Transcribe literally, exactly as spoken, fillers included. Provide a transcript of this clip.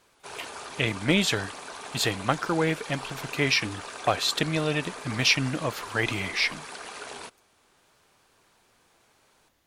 A maser is a microwave amplification by stimulated emission of radiation.